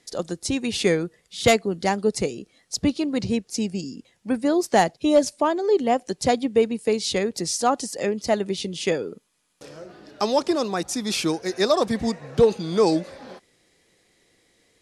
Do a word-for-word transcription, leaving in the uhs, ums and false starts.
of the T V show, Segun Dangote, speaking with Hip T V, reveals that he has finally left the Teju Babyface show to start his own television show. I'm working on my T V show. A lot of people don't know